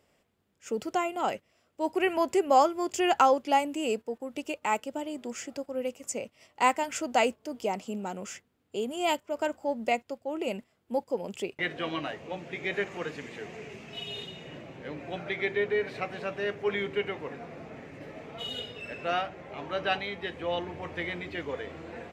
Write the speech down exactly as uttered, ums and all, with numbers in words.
শুধু তাই নয়, পুকুরের মধ্যে মলমূত্রের আউটলাইন দিয়ে পুকুরটিকে একেবারেই দূষিত করে রেখেছে একাংশ দায়িত্ব জ্ঞানহীন মানুষ। এ নিয়ে এক প্রকার ক্ষোভ ব্যক্ত করলেন মুখ্যমন্ত্রী। জমানায় কমপ্লিকেটেড করেছে বিষয়টা, এবং কমপ্লিকেটেডের সাথে সাথে পলিউটেডও করে। একটা আমরা জানি যে জল উপর থেকে নিচে করে,